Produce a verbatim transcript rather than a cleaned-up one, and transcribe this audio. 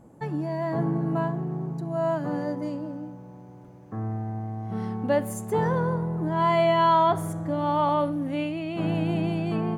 I am not worthy, but still I ask of thee.